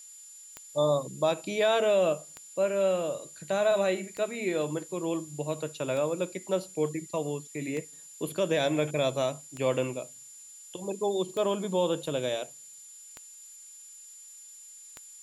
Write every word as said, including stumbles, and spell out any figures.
हाँ बाकी यार अ, पर अ, खटारा भाई का भी अ, मेरे को रोल बहुत अच्छा लगा, मतलब कितना सपोर्टिव था वो उसके लिए, उसका ध्यान रख रहा था जॉर्डन का। तो मेरे को उसका रोल भी बहुत अच्छा लगा यार।